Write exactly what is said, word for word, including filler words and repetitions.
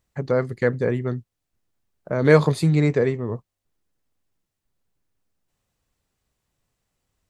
واحد واحد بكام تقريبا؟ آه مية وخمسين جنيه تقريبا. اه